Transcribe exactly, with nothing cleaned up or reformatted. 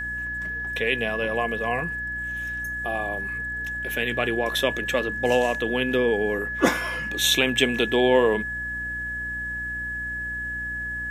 Okay, now the alarm is on. Um, if anybody walks up and tries to blow out the window or Slim Jim the door or